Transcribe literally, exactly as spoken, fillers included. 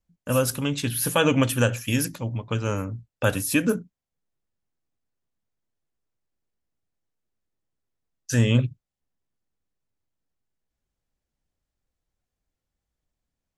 É basicamente isso. Você faz alguma atividade física, alguma coisa parecida? Sim.